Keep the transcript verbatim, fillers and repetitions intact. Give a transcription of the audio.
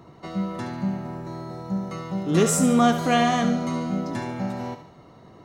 Listen, my friend,